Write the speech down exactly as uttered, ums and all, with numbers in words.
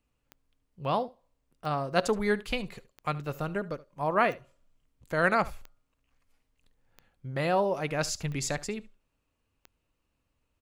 Well, uh, that's a weird kink under the Thunder, but all right. Fair enough. Male, I guess, can be sexy.